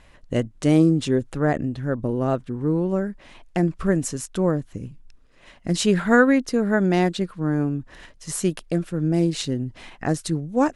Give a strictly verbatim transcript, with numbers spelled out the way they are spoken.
that danger threatened her beloved ruler and Princess Dorothy, and she hurried to her magic room to seek information as to what